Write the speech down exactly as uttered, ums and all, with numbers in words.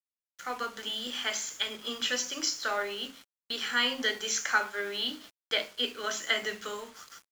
probably has an interesting story behind the discovery that it was edible.